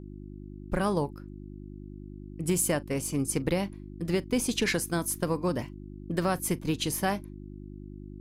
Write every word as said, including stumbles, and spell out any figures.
Пролог. десятое сентября две тысячи шестнадцатого года. двадцать три часа